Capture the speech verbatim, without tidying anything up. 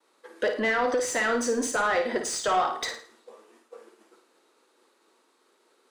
But now the sounds inside had stopped.